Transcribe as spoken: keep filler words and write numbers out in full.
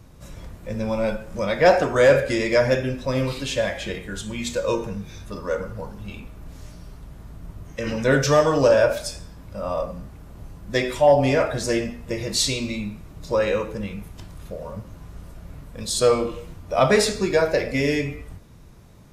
And then when I when I got the Rev gig, I had been playing with the Shack Shakers. We used to open for the Reverend Horton Heat. And when their drummer left, um, they called me up because they, they had seen me play opening for them. And so I basically got that gig